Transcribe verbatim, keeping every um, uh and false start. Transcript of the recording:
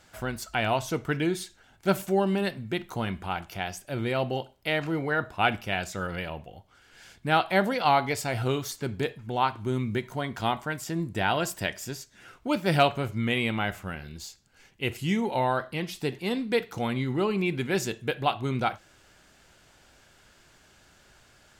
I also produce the four minute Bitcoin podcast, available everywhere podcasts are available. Now, every August, I host the BitBlockBoom Bitcoin Conference in Dallas, Texas, with the help of many of my friends. If you are interested in Bitcoin, you really need to visit bit block boom dot com.